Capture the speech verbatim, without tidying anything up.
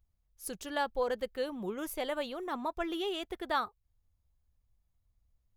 சுற்றுலா போறதுக்கு முழு செலவையும் நம்ம பள்ளியே ஏத்துக்குதாம்.